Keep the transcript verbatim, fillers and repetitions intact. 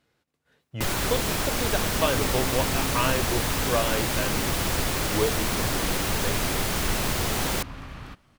You could put me that time above what I will try and work with somebody to make.